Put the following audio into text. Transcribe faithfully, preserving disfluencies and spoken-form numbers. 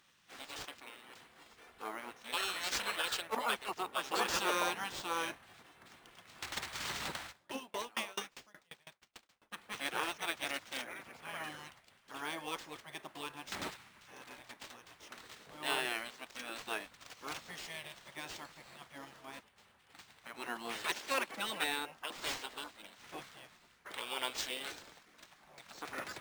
Right side, right side. Oh, Bobby, I freaking it. I was gonna get her too. Alright, watch, watch me get the blind headshot. Yeah, I didn't get the blind headshot. Yeah, yeah, we're switching to the side. I'd appreciate it if you guys start picking up your own fight. I wonder what. I just got a kill, man. I'll say the movie. Fuck you. The one I'm seeing.